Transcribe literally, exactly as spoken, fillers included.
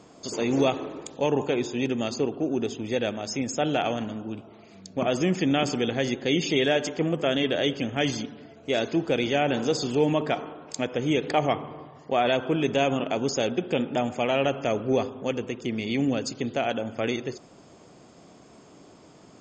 tsayuwa war ruku'i sujud masu ruku'u da sujada masu yin sallah a wannan guri wa azim fi nas bil haji kai shela cikin mutane da aikin haji ya tuka rijalan zasu zo maka a tahiyar kafa wa ala kulli damar abusa dukkan dan fararar taguwa wadda take mai yunwa cikin ta a dan fare ita